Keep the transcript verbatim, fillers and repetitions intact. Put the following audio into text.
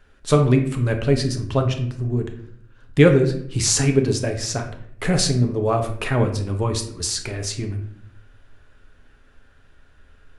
Some leaped from their places and plunged into the wood. The others he sabred as they sat, cursing them the while for cowards in a voice that was scarce human.